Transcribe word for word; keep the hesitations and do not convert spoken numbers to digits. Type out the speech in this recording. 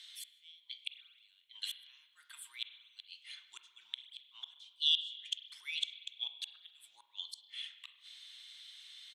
thin area in the fabric of reality which would make it much easier to breach alternative worlds. But